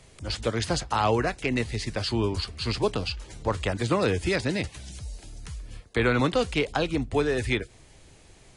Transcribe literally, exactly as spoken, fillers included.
Los socorristas ahora que necesitan sus, sus votos, porque antes no lo decías, nene. Pero en el momento que alguien puede decir,